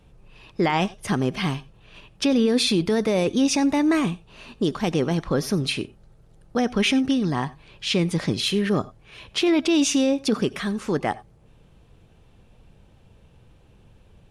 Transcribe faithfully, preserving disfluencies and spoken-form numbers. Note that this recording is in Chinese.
来，草莓派，这里有许多的椰香丹麦，你快给外婆送去。外婆生病了，身子很虚弱，吃了这些就会康复的。